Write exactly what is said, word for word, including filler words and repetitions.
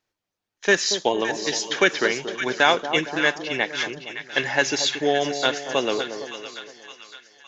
This swallow is twittering without internet connection and has a swarm of followers.